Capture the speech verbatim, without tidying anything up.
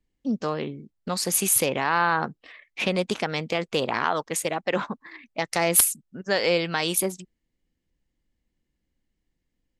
Entonces, no sé si será genéticamente alterado, qué será, pero acá es, el maíz es